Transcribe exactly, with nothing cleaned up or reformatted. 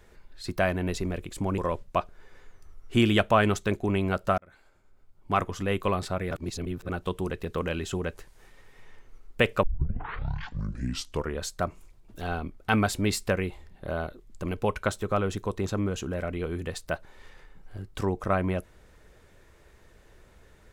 Sitä ennen esimerkiksi moni Eurooppa, Hiljapainosten kuningatar, Markus Leikolan sarja, missä nämä totuudet ja todellisuudet Pekka historiasta, M S Mystery, tämmöinen podcast, joka löysi kotinsa myös Yle Radio yhdestä, True Crimea.